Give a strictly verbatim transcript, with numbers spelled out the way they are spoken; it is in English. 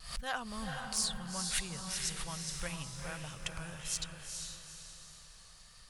There are moments when one feels as if one's brain were about to burst.